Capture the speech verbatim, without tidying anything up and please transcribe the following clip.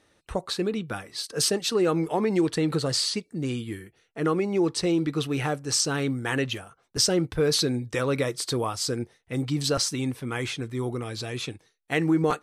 proximity-based. Essentially, I'm I'm in your team because I sit near you, and I'm in your team because we have the same manager. The same person delegates to us and and gives us the information of the organization. And we might